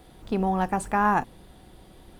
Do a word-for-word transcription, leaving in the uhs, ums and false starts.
กี่โมงละกัสก้า